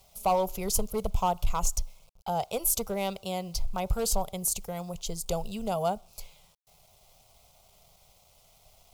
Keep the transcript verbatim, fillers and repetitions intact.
follow Fierce and Free the podcast uh, Instagram and my personal Instagram, which is Don't You Noah.